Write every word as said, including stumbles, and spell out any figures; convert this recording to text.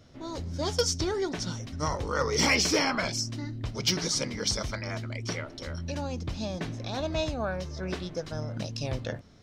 Well, that's a stereotype. Oh, really? Hey, Samus! Huh? Would you consider yourself an anime character? It only depends. Anime or a three D development character?